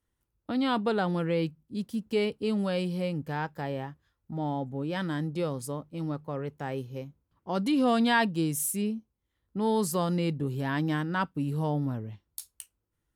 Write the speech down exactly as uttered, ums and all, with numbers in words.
Onye ọbụla nwere ikike inwe ihe nke aka ya ma ọ bụ ya na ndị ọzọ inwekọrịta ihe. Ọ dịghị onye a ga-esi n'ụzọ na-edoghị anya napụ ihe o nwere.